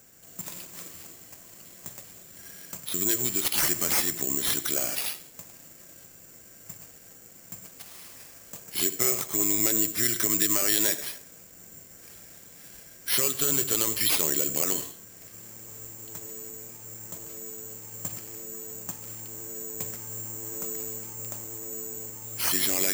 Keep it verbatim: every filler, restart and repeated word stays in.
Souvenez-vous de ce qui s'est passé pour Monsieur Klaas. J'ai peur qu'on nous manipule comme des marionnettes. Sholton est un homme puissant, il a le bras long. Ces gens-là